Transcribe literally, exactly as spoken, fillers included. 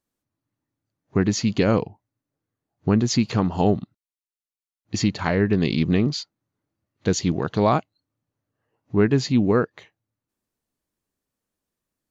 Where does he go? When does he come home? Is he tired in the evenings? Does he work a lot? Where does he work?